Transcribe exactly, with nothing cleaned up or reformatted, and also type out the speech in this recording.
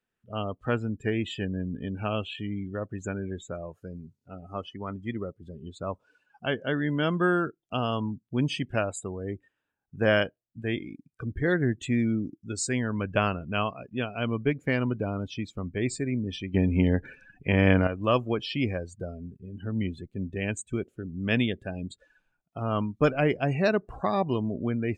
uh, presentation and, and how she represented herself and uh, how she wanted you to represent yourself. I, I remember um, when she passed away that they compared her to the singer Madonna. Now, yeah, I'm a big fan of Madonna. She's from Bay City, Michigan here, and I love what she has done in her music and danced to it for many a times. Um, but I, I had a problem when they